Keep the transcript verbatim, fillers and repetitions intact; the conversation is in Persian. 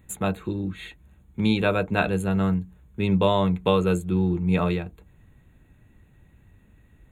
مدهوش می رود نعره زنان، وین بانگ باز از دور می آید.